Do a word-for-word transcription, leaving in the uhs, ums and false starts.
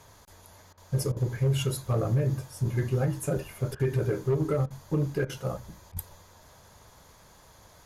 Als Europäisches Parlament sind wir gleichzeitig Vertreter der Bürger und der Staaten.